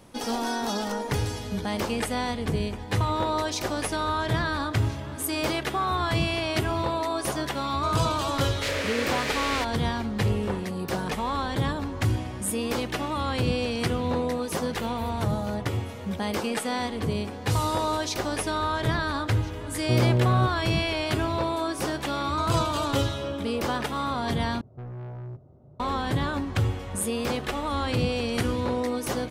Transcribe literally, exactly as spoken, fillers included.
برگ زرد آشکارم زیر پای روزگار، بی بهارم بی بهارم زیر پای روزگار، برگ زرد آشکارم زیر پای روزگار، بی بهارم زیر پای